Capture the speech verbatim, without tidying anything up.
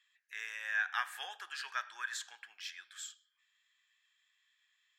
é, a volta dos jogadores contundidos.